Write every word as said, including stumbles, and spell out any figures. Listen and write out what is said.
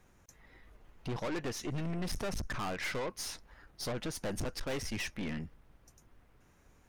Die Rolle des Innenministers Carl Schurz sollte Spencer Tracy spielen.